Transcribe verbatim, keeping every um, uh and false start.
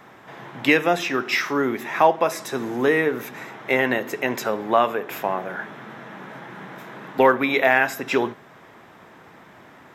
Give us your truth. Help us to live in it and to love it, Father. Lord, we ask that you'll